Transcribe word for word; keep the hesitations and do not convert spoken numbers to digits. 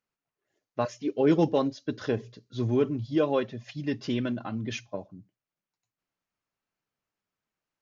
Was die Eurobonds betrifft, so wurden hier heute viele Themen angesprochen.